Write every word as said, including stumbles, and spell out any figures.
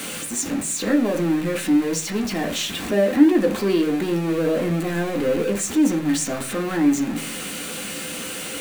The spinster, holding out her fingers to be touched, but under the plea of being a little invalided, excusing herself from rising.